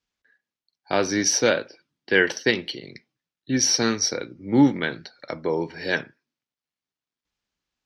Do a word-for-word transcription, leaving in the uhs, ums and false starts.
As he sat there thinking, he sensed movement above him.